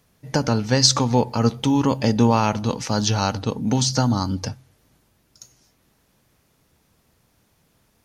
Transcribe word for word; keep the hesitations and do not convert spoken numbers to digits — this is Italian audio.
Retta dal vescovo Arturo Edoardo Fajardo Bustamante.